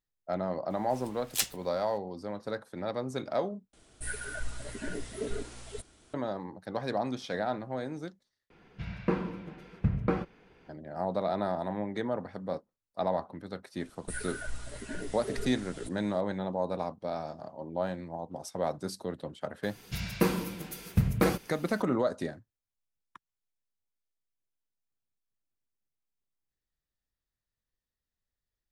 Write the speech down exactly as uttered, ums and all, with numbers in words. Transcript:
انا انا معظم الوقت كنت بضيعه زي ما قلت لك في ان انا بنزل، او ما ما كان الواحد يبقى عنده الشجاعه ان هو ينزل. يعني اقعد ألعب- انا انا مون جيمر، بحب العب على الكمبيوتر كتير، فكنت وقت كتير منه قوي ان انا بقعد العب بقى اونلاين واقعد مع اصحابي على الديسكورد ومش عارف ايه. كانت بتاكل الوقت يعني.